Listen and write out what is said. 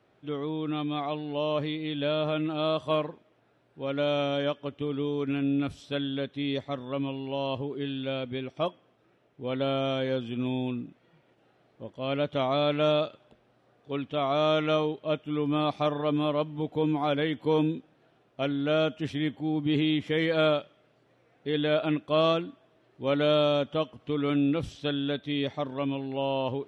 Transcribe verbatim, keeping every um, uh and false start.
يدعون مع الله إلها آخر ولا يقتلون النفس التي حرم الله إلا بالحق ولا يزنون. وقال تعالى: قل تعالوا أتل ما حرم ربكم عليكم ألا تشركوا به شيئا إلى أن قال: ولا تقتلوا النفس التي حرم الله